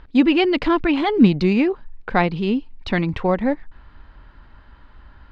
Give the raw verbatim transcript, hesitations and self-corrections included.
"You begin to comprehend me, do you?" cried he, turning toward her.